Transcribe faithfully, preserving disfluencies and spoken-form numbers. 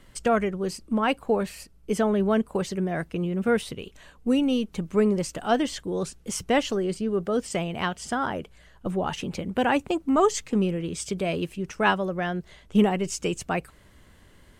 started was my course is only one course at American University. We need to bring this to other schools, especially, as you were both saying, outside of Washington. But I think most communities today, if you travel around the United States by